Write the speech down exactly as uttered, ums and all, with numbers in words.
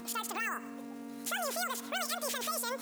starts to growl. So you feel this really empty sensation